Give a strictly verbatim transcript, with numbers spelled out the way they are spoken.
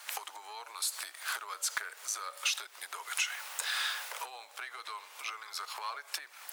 odgovornosti Hrvatske za štetni događaj. Ovom prigodom želim zahvaliti